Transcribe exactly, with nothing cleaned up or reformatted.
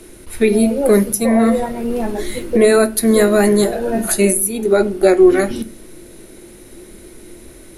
Filipe Coutinho niwe watumye abanya Brazil bagarura.